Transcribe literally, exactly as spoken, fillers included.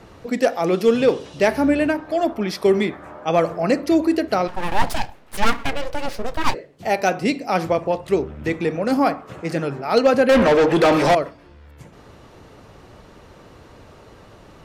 চৌকিতে আলো জ্বললেও দেখা মেলে না কোনো পুলিশ কর্মীর। আবার অনেক চৌকিতে টাল একাধিক আসবাবপত্র, দেখলে মনে হয় এ যেন লালবাজারের নবগুদাম ঘর।